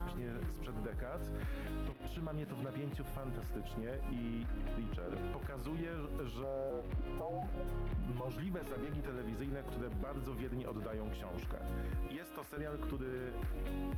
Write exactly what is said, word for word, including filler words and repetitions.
sprzed dekad, to trzyma mnie to w napięciu fantastycznie i Reacher pokazuje, że są możliwe zabiegi telewizyjne, które bardzo wiernie oddają książkę. Jest to serial, który